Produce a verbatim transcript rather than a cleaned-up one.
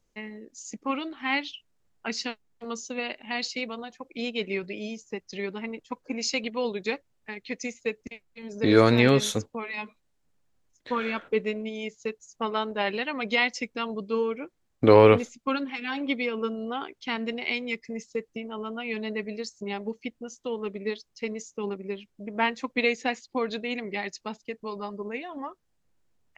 E, sporun her aşaması ve her şeyi bana çok iyi geliyordu, iyi hissettiriyordu. Hani çok klişe gibi olacak. E, kötü hissettiğimizde Yo, niye vesaire hani olsun? spor yap, spor yap, bedenini iyi hisset falan derler ama gerçekten bu doğru. Doğru. Hani sporun herhangi bir alanına kendini en yakın hissettiğin alana yönelebilirsin. Yani bu fitness de olabilir, tenis de olabilir. Ben çok bireysel sporcu değilim gerçi basketboldan dolayı ama